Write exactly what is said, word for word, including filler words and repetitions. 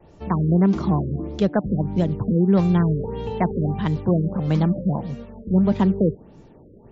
ตามแม่น้ำของเกี่ยวกับการเตือนภัยล่วงหน้าจากผลพันธุ์ป่วยของแม่น้ำของยังบ่ทันเสร็จ